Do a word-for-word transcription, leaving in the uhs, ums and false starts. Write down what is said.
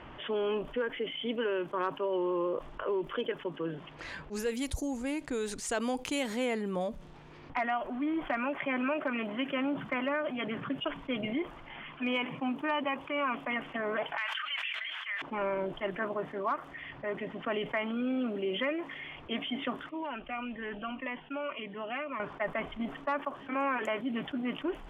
sont peu accessibles par rapport au, au prix qu'elles proposent. Vous aviez trouvé que ça manquait réellement ? Alors oui, ça manque réellement, comme le disait Camille tout à l'heure, il y a des structures qui existent, mais elles sont peu adaptées en fait, à tous les publics qu'elles peuvent recevoir, que ce soit les familles ou les jeunes. Et puis surtout, en termes de, d'emplacement et d'horaire, ça ne facilite pas forcément la vie de toutes et tous.